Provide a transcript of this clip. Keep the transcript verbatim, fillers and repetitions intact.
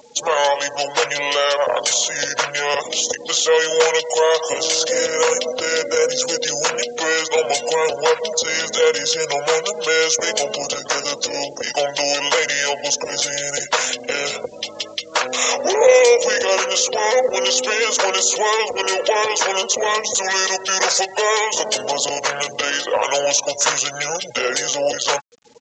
Smile even when you laugh, I can see it in your eyes. Deep inside you wanna cry, cause you're scared on your bed. Daddy's with you in your prayers, no more crying, wiping tears. Daddy's here, no more the mess. We gon' put together through, we gon' do it, lady. Uncle's crazy in it, yeah. Whoa, we got in this world, when it spins, when it swirls, when it whirls, when it twirls. Two little beautiful girls, looking puzzled in the days. I know it's confusing you, daddy's always on.